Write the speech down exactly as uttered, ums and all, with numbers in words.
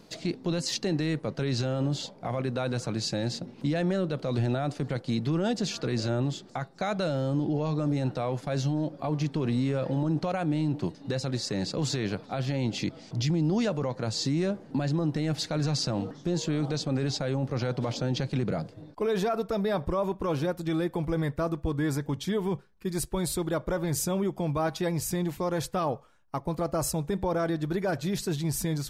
que pudesse estender para três anos a validade dessa licença. E a emenda do deputado Renato foi para que, durante esses três anos, a cada ano, o órgão ambiental faz uma auditoria, um monitoramento dessa licença. Ou seja, a gente diminui a burocracia, mas mantém a fiscalização. Penso eu que dessa maneira saiu um projeto bastante equilibrado. O colegiado também aprova o projeto de lei complementar do Poder Executivo, que dispõe sobre a prevenção e o combate a incêndio florestal, a contratação temporária de brigadistas de incêndios